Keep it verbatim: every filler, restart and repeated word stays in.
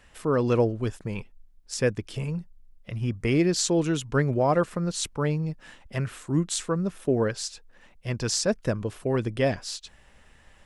for a little with me," said the king, and he bade his soldiers bring water from the spring and fruits from the forest, and to set them before the guest.